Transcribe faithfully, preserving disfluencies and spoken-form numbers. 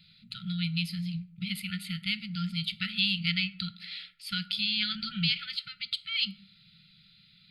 no início, assim, recém-nascida teve dorzinha de barriga, né, e tudo. Só que ela dormia relativamente bem.